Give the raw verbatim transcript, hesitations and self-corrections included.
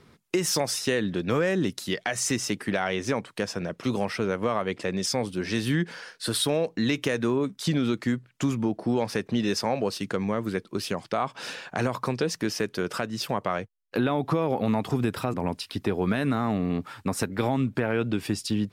essentiel de Noël et qui est assez sécularisé, en tout cas ça n'a plus grand-chose à voir avec la naissance de Jésus, ce sont les cadeaux qui nous occupent tous beaucoup en cette mi-décembre, aussi comme moi, vous êtes aussi en retard. Alors quand est-ce que cette tradition apparaît ? Là encore, on en trouve des traces dans l'Antiquité romaine, hein, on, dans cette grande période de festivités